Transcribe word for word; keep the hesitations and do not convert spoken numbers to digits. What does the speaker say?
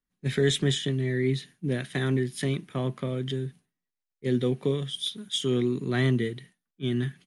The first missionaries that founded Saint Paul College of Ilocos Sur landed in